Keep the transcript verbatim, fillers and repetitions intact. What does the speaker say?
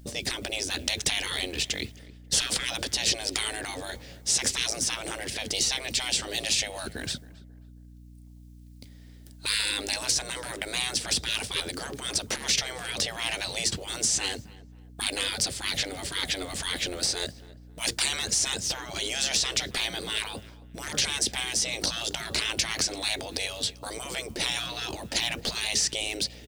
the companies that dictate our industry. So far, the petition has garnered over six thousand seven hundred fifty signatures from industry workers. Um, they list a number of demands for Spotify. The group wants a per-stream royalty rate of at least one cent. Right now, it's a fraction of a fraction of a fraction of a cent. With payments sent through a user-centric payment model, more transparency in closed-door contracts and label deals, removing payola or pay-to-play schemes,